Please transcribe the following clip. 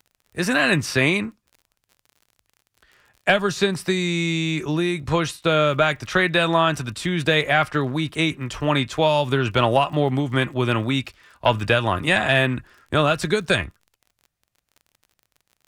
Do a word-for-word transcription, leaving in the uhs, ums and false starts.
Isn't that insane? Ever since the league pushed uh, back the trade deadline to the Tuesday after Week eight in twenty twelve, there's been a lot more movement within a week of the deadline. Yeah, and you know that's a good thing.